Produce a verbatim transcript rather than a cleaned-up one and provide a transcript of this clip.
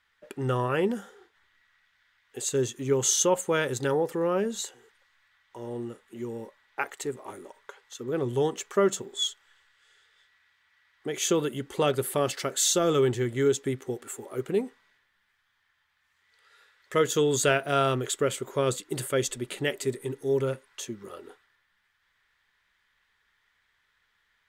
nine. It says your software is now authorized on your active iLok. So we're going to launch Pro Tools. Make sure that you plug the Fast Track Solo into your U S B port before opening. Pro Tools uh, um, Express requires the interface to be connected in order to run.